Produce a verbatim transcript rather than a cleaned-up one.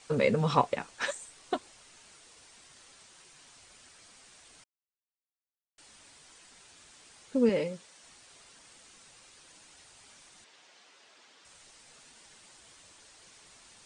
没那么好呀。对，